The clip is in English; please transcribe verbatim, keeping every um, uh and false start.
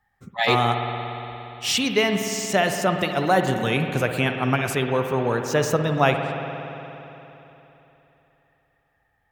Right. Uh, she then says something allegedly, because I can't, I'm not going to say word for word, says something like,